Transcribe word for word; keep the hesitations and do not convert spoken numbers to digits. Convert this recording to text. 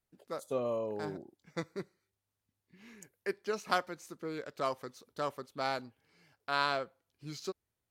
But, so uh, it just happens to be a Dolphins Dolphins man. Uh, he's just